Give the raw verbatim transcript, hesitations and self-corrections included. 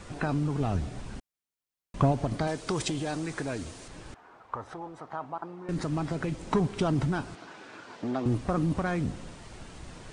cầm nụ lời có bàn tay tôi chỉ giang đi cái đây có xuốngสถาบัน miền sầm ban ra cái cục chân thế nào nặng prang prang